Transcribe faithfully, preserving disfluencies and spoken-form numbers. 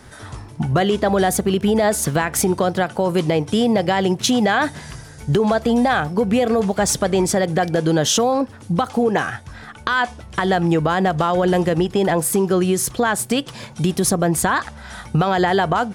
Balita mula sa Pilipinas, vaccine kontra COVID nineteen na galing China, dumating na, gobyerno bukas pa din sa dagdag na donasyong bakuna. At alam nyo ba na bawal lang gamitin ang single-use plastic dito sa bansa? Mga lalabag